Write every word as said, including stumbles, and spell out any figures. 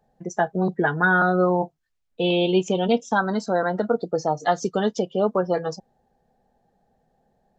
está como inflamado. Eh, le hicieron exámenes, obviamente, porque pues as- así con el chequeo, pues él no